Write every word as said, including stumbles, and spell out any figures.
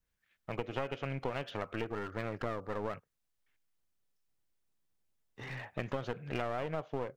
Aunque tú sabes que son inconexas las películas al fin y al cabo, pero bueno. Entonces, la vaina fue